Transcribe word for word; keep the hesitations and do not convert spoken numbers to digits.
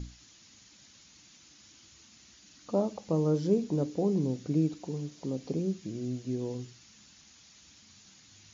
как положить напольную плитку смотреть видео